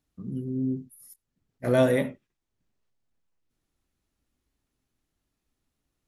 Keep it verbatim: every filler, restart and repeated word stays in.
Ừm, trả lời ấy.